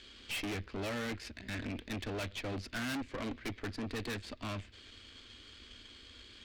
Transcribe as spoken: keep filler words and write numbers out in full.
Shia clerics and intellectuals and from representatives of